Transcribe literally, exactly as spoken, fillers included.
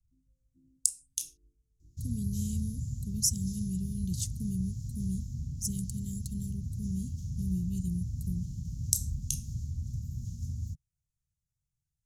kkumi n'emu kubisaamu emirundi kikumi mu kkumi zenkanankana lukumi mu bibiri mu kkumi.